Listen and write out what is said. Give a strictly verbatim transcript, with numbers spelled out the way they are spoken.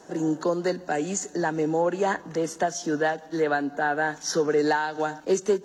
rincón del país la memoria de esta ciudad levantada sobre el agua. Este